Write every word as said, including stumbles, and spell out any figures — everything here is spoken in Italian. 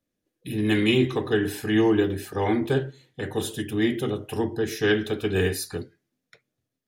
Il nemico che il Friuli ha di fronte è costituito da truppe scelte tedesche.